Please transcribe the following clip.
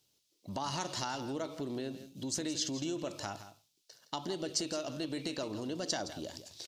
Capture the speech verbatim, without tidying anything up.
बाहर था, गोरखपुर में दूसरे स्टूडियो पर था, अपने बच्चे का अपने बेटे का उन्होंने बचाव किया।